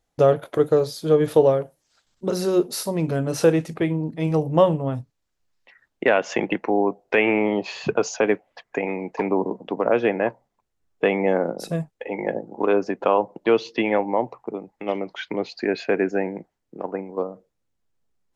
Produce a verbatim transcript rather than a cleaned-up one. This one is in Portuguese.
Dark, por acaso, já ouvi falar. Mas, eh, se não me engano, a série é tipo em, em alemão, não é? Yeah, assim, tipo, tens a série, tipo, tem, tem du- dublagem, né? Tem eh, Sim. em eh, inglês e tal. Eu assisti em alemão, porque normalmente costumo assistir as séries em, na língua,